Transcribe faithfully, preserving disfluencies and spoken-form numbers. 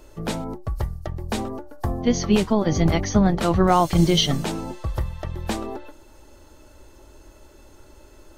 This vehicle is in excellent overall condition.